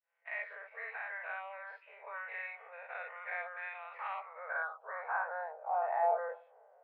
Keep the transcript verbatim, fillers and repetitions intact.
Extra three hundred dollars for getting the federal government on top of that three hundred on average.